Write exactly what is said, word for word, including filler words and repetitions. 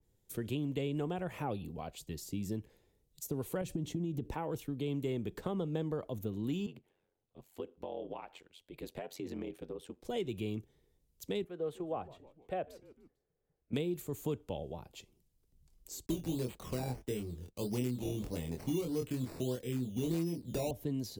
For game day, no matter how you watch this season, it's the refreshments you need to power through game day and become a member of the League of Football Watchers. Because Pepsi isn't made for those who play the game, it's made for those who watch it. Pepsi, made for football watching. Speaking of crafting a winning game plan, if you are looking for a winning Dolphins